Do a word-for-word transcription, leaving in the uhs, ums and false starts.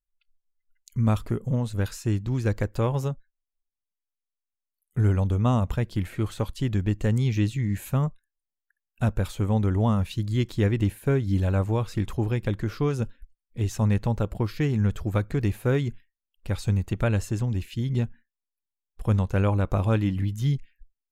Marc onze, versets douze à quatorze. Le lendemain, après qu'ils furent sortis de Béthanie, Jésus eut faim. Apercevant de loin un figuier qui avait des feuilles, il alla voir s'il trouverait quelque chose, et s'en étant approché, il ne trouva que des feuilles, car ce n'était pas la saison des figues. Prenant alors la parole, il lui dit :